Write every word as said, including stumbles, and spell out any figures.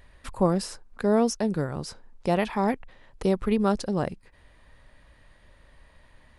Of course, girls and girls, get at heart, they are pretty much alike.